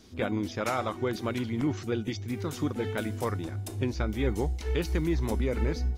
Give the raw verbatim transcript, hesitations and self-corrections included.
que anunciará a la juez Marilyn Uff del Distrito Sur de California, en San Diego, este mismo viernes,